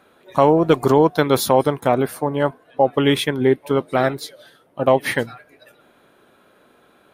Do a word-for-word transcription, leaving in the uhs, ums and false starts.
However, the growth in the Southern California population led to the plan's adoption.